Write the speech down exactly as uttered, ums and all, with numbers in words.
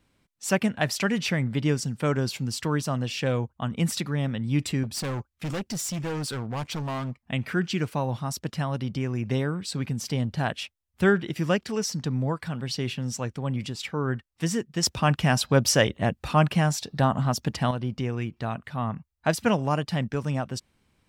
Second, I've started sharing videos and photos from the stories on this show on Instagram and YouTube, so if you'd like to see those or watch along, I encourage you to follow Hospitality Daily there so we can stay in touch. Third, if you'd like to listen to more conversations like the one you just heard, visit this podcast website at podcast dot hospitality daily dot com. I've spent a lot of time building out this